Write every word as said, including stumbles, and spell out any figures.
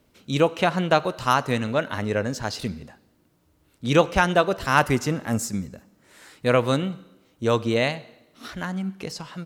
이렇게 한다고 다 되는 건 아니라는 사실입니다. 이렇게 한다고 다 되진 않습니다. 여러분, 여기에 하나님께서 함께